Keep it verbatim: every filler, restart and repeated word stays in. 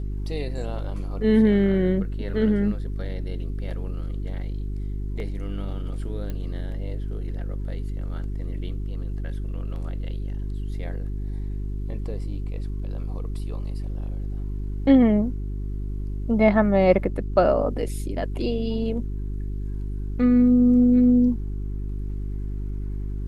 Sí, esa es la, la mejor opción, uh-huh. porque al menos uh-huh. uno se puede limpiar uno y ya, y decir uno no suda ni nada de eso, y la ropa ahí se va a mantener limpia mientras uno no vaya ahí a ensuciarla. Entonces sí que es pues, la mejor opción esa, la verdad. Uh-huh. Déjame ver qué te puedo decir a ti. Mm.